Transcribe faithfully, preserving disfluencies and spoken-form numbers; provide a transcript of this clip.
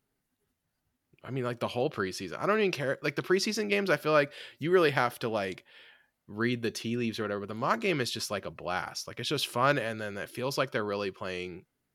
I mean, like the whole preseason. I don't even care. Like the preseason games, I feel like you really have to like read the tea leaves or whatever. The mock game is just like a blast. Like it's just fun. And then it feels like they're really playing